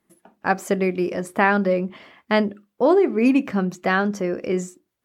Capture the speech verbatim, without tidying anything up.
Absolutely astounding. And all it really comes down to is